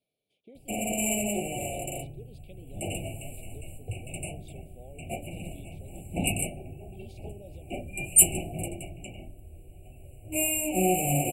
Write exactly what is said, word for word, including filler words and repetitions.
Here's the as good as Kenny Young has looked for the Raptors so far in the training camp, he still doesn't